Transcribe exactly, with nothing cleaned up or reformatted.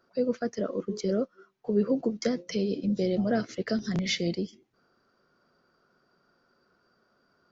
Dukwiye gufatira urugero ku bihugu byateye imbere muri Afurika nka Nigeria